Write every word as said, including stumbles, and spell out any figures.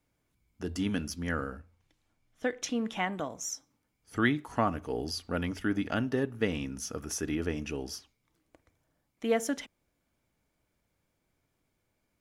The Demon's Mirror. Thirteen Candles. Three chronicles running through the undead veins of the City of Angels. The Esoteric.